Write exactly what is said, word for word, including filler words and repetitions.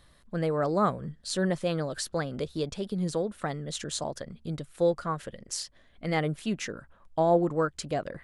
When they were alone, Sir Nathaniel explained that he had taken his old friend Mister Salton into full confidence, and that in future all would work together.